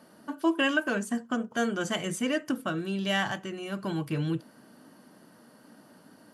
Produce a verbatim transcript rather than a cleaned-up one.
No puedo creer lo que me estás contando. O sea, ¿en serio tu familia ha tenido como que mucho